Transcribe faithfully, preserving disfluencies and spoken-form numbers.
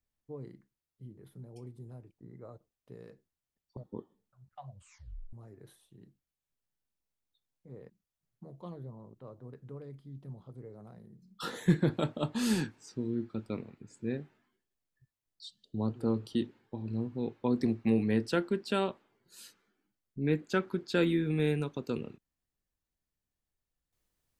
ごいいいですね。オリジナリティがあって、そう、歌もうまいですし、ええ、もう彼女の歌はどれ、どれ聴いても外れがない。そういう方なんですね。ちょっとまたき、あ、なるほど。あ、でももうめちゃくちゃ、めちゃくちゃ有名な方なんで